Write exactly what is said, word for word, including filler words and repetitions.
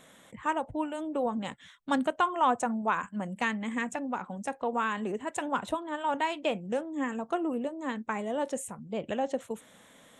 ถ้าเราพูดเรื่องดวงเนี่ยมันก็ต้องรอจังหวะเหมือนกันนะคะจังหวะของจักรวาลหรือถ้าจังหวะช่วงนั้นเราได้เด่นเรื่องงานเราก็ลุยเรื่องงานไปแล้วเราจะสำเร็จแล้วเราจะ fulfill